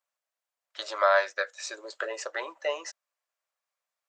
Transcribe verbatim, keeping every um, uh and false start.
Que demais, deve ter sido uma experiência bem intensa.